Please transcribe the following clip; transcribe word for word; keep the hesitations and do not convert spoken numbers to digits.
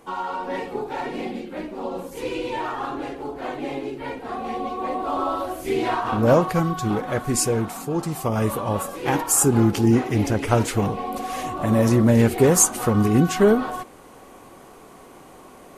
Welcome to episode forty-five of Absolutely Intercultural. And as you may have guessed from the intro,